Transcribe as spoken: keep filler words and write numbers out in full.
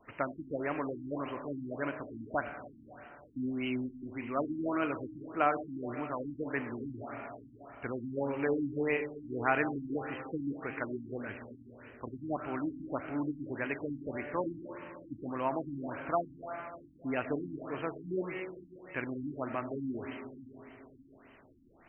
tanto que habíamos logrado nosotros en el área metropolitana. Y, y sin duda alguna, uno de los objetivos claves que lo vimos ahora es el vendedurismo. Pero yo le dije dejar el modelo sistémico de calidad, porque es una política pública que ya le queda el territorio, y como lo vamos a demostrar y hacer cosas bien, terminamos salvando vidas.